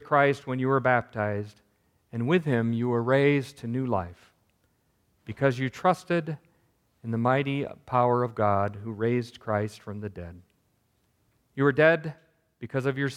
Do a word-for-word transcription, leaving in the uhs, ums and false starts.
Christ when you were baptized, and with Him you were raised to new life, because you trusted in the mighty power of God who raised Christ from the dead. You were dead because of your